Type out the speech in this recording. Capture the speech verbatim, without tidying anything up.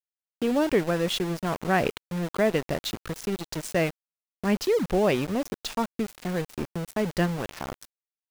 He wondered whether she was not right, and regretted that she proceeded to say, "My dear boy, you mustn't talk these errands inside Dunwood House.